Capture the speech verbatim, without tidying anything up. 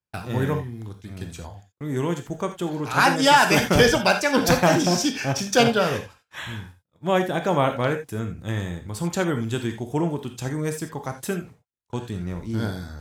뭐 예. 이런 것도 있겠죠. 그리고 여러 가지 복합적으로 아니야, 내가 계속 맞장구 쳤더니 진짜인 줄 알아. 음. 뭐 아까 말, 말했던 예, 뭐 성차별 문제도 있고 그런 것도 작용했을 것 같은 것도 있네요. 이 네.